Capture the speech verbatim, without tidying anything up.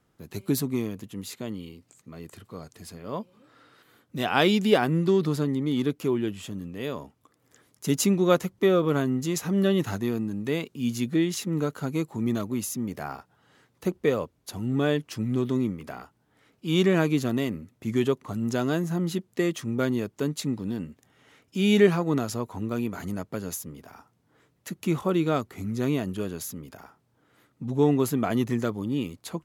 댓글 소개에도 좀 시간이 많이 들 것 같아서요. 네, 아이디 안도도사님이 이렇게 올려주셨는데요. 제 친구가 택배업을 한 지 삼 년이 다 되었는데 이직을 심각하게 고민하고 있습니다. 택배업 정말 중노동입니다. 이 일을 하기 전엔 비교적 건장한 삼십 대 중반이었던 친구는 이 일을 하고 나서 건강이 많이 나빠졌습니다. 특히 허리가 굉장히 안 좋아졌습니다. 무거운 것을 많이 들다 보니 척